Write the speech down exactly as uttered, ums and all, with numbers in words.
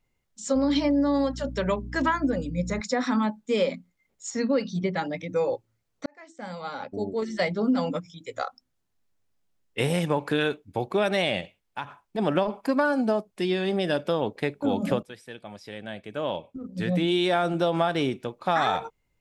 その辺のちょっとロックバンドにめちゃくちゃハマって、すごい聴いてたんだけど、たかしさんは高校時代どんな音楽聴いてた？えー、僕、僕はね、あ、でもロックバンドっていう意味だと結構共うん通してるかもしれないけど、うんうんうん。ジュディマリーとあか、